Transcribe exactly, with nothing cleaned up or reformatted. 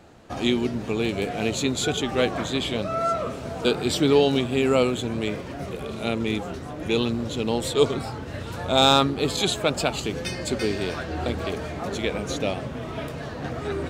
You wouldn't believe it, and it's in such a great position that it's with all my heroes and me, and me villains and all sorts. Um, it's just fantastic to be here. Thank you, and to get that start.